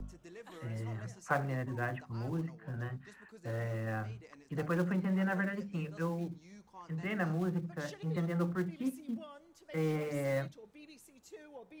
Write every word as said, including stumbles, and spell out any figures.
é, familiaridade com música, né? É, e depois eu fui entender, na verdade, assim, eu entrei na música entendendo por que, que é,